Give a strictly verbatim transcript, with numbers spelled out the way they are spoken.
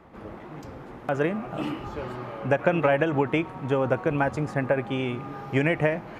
नाज़रीन, Deccan bridal boutique जो Deccan matching centre की यूनिट है,